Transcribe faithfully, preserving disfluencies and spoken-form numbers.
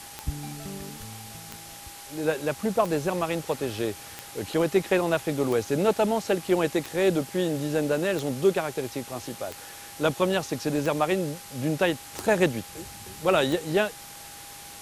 La, la plupart des aires marines protégées euh, qui ont été créées en Afrique de l'Ouest, et notamment celles qui ont été créées depuis une dizaine d'années, elles ont deux caractéristiques principales. La première, c'est que c'est des aires marines d'une taille très réduite. Voilà, il y, y a